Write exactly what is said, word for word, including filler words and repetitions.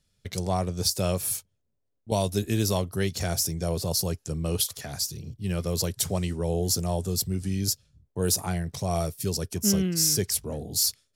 like a lot of the stuff, while the, it is all great casting, that was also like the most casting, you know, that was like twenty roles in all those movies. Whereas Iron Claw feels like it's mm. like six roles.